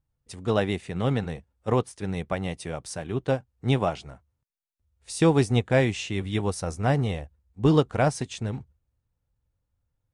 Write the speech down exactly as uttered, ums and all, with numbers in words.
В голове феномены, родственные понятию абсолюта, неважно. Все возникающее в его сознании было красочным,